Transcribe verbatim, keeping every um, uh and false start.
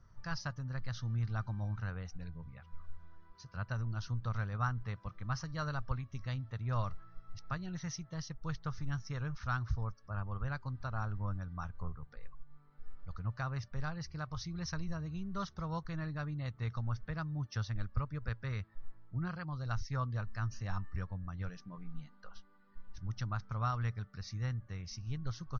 Casa tendrá que asumirla como un revés del gobierno. Se trata de un asunto relevante porque más allá de la política interior, España necesita ese puesto financiero en Frankfurt para volver a contar algo en el marco europeo. Lo que no cabe esperar es que la posible salida de Guindos provoque en el gabinete, como esperan muchos en el propio P P, una remodelación de alcance amplio con mayores movimientos. Es mucho más probable que el presidente, siguiendo su costumbre,